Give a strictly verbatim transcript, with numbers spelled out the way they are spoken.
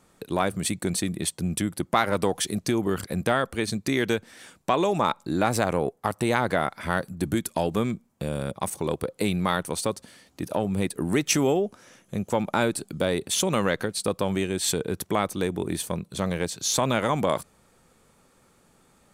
live muziek kunt zien, is het natuurlijk de Paradox in Tilburg. En daar presenteerde Paloma Lazaro Arteaga haar debuutalbum. Uh, afgelopen één maart was dat. Dit album heet Ritual en kwam uit bij Sona Records, dat dan weer eens uh, het platenlabel is van zangeres Sanna Rambach.